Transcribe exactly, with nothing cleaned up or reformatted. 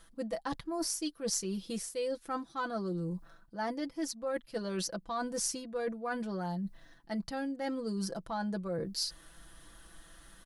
With the utmost secrecy, he sailed from Honolulu, landed his bird killers upon the seabird wonderland, and turned them loose upon the birds.